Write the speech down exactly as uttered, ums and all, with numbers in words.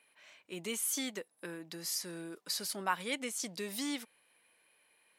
et décident euh, de se, se sont mariés, décident de vivre